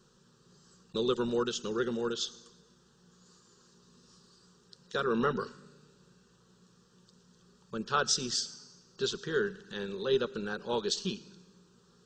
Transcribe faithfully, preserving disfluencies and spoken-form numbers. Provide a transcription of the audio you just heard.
No livor mortis, no rigor mortis. Got to remember, when Todd Cease disappeared and laid up in that August heat,